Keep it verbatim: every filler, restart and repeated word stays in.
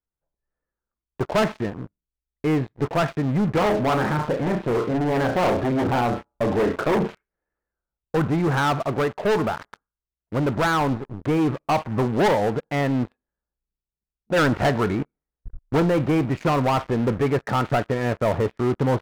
The question is the question you don't want to have to answer in the N F L. Do you have a great coach or do you have a great quarterback? When the Browns gave up the world and their integrity, when they gave Deshaun Watson the biggest contract in N F L history with the most